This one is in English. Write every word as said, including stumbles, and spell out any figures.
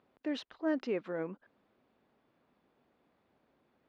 There's plenty of room.